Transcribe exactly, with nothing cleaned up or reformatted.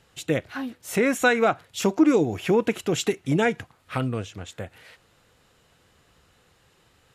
して、はい、制裁は食料を標的としていないと反論しまして、